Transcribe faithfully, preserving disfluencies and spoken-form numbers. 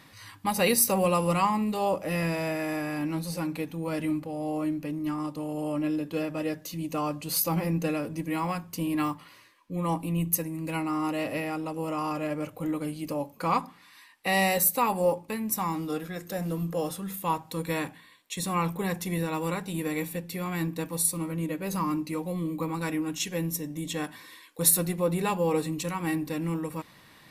Ma sai, io stavo lavorando e non so se anche tu eri un po' impegnato nelle tue varie attività, giustamente la- di prima mattina uno inizia ad ingranare e a lavorare per quello che gli tocca. E stavo pensando, riflettendo un po' sul fatto che ci sono alcune attività lavorative che effettivamente possono venire pesanti o comunque magari uno ci pensa e dice questo tipo di lavoro sinceramente non lo fa.